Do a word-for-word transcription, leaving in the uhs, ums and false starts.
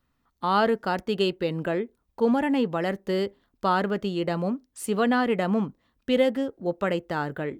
ஆறு கார்த்திகைப் பெண்கள் குமரனை வளர்த்து பார்வதியிடமும் சிவனாரிடமும் பிறகு ஒப்படைத்தார்கள்.